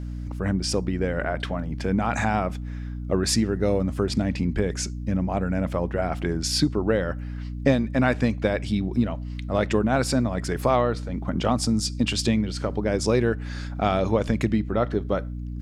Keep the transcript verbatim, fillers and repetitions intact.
for him to still be there at twenty. To not have a receiver go in the first nineteen picks in a modern N F L draft is super rare. And and I think that he, you know, I like Jordan Addison, I like Zay Flowers, I think Quentin Johnston's interesting. There's a couple guys later uh, who I think could be productive, but